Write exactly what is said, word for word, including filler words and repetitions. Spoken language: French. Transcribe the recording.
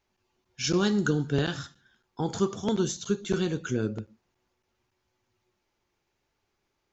Joen Gamper entreprend de structurer le club.